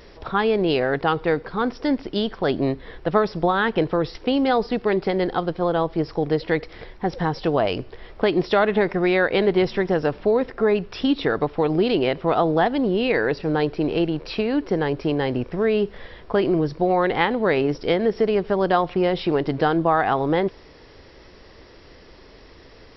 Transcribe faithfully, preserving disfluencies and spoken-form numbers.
pioneer, Doctor Constance E. Clayton, the first black and first female superintendent of the Philadelphia School District, has passed away. Clayton started her career in the district as a fourth grade teacher before leading it for eleven years from nineteen eighty-two to nineteen ninety-three. Clayton was born and raised in the city of Philadelphia. She went to Dunbar Elementary.